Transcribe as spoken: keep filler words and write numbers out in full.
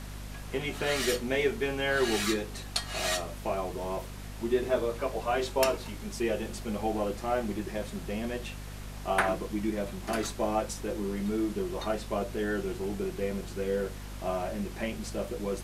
Anything that may have been there will get uh, filed off. We did have a couple high spots. You can see I didn't spend a whole lot of time. We did have some damage, uh, but we do have some high spots that were removed. There was a high spot there. There's a little bit of damage there, uh, and the paint and stuff that was